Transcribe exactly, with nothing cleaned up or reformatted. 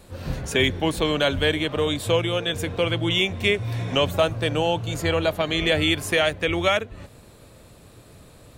Se dispuso de un albergue provisorio en el sector de Puyinque, no obstante no quisieron las familias irse a este lugar.